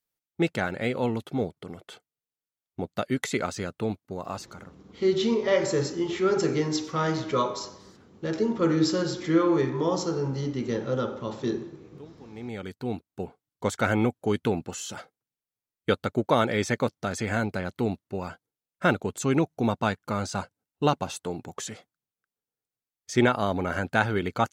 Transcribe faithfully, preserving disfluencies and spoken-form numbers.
Mikään ei ollut muuttunut, mutta yksi asia tumppua askarrui. Hedging acts as insurance against price drops, letting producers drill with more certainty they can earn a profit. Tumpun nimi oli Tumppu, koska hän nukkui tumpussa. Jotta kukaan ei sekoittaisi häntä ja tumppua, hän kutsui nukkumapaikkaansa lapastumpuksi. Sinä aamuna hän tähyili